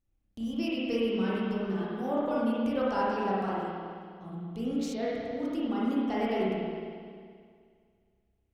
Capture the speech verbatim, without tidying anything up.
TV repair ಮಾಡಿದ್ದೋನ್ನ ನೋಡ್ಕೊಂಡ್ ನಿಂತಿರೋಕ್ಕಾಗ್ಲಿಲ್ಲಪ್ಪ ಅಲ್ಲಿ. ಅವ್ನ್ ಪಿಂಕ್ ಶರ್ಟ್ ಪೂರ್ತಿ ಮಣ್ಣಿನ್ ಕಲೆಗಳಿವೆ.